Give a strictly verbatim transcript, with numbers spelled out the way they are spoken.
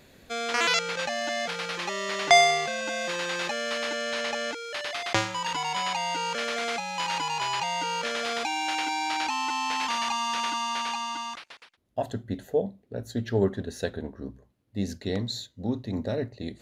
After Pitfall, let's switch over to the second group. These games booting directly